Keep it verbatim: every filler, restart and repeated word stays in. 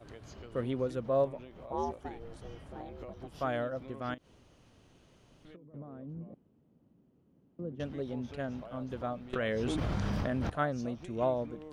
For he was above all fires, the fire of divine mind, diligently intent on devout prayers, and kindly to all that